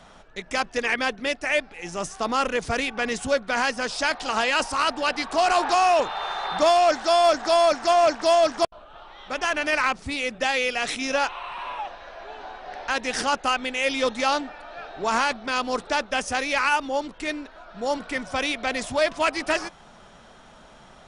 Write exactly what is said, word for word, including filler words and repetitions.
الكابتن عماد متعب اذا استمر فريق بني سويف بهذا الشكل هيصعد، وادي كوره وجول جول جول جول جول جول جول. بدأنا نلعب في الدقايق الأخيرة. ادي خطأ من إليو ديانج وهجمة مرتدة سريعة، ممكن ممكن فريق بني سويف، وادي تسديد